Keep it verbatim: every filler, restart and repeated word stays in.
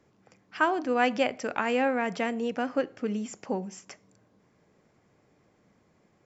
how do I get to Ayer Rajah Neighbourhood Police Post